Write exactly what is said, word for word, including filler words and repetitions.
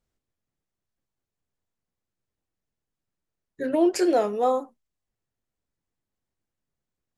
人工智能吗？